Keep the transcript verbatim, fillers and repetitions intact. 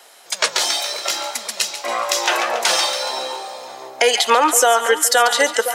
Eight months after it started, the